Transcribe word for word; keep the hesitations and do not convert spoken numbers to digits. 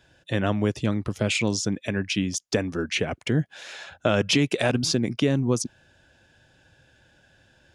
And I'm with Young Professionals and Energy's Denver chapter. Uh, Jake Adamson, again, was